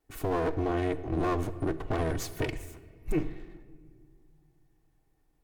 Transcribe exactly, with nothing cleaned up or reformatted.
for my love requires faith. Hmm.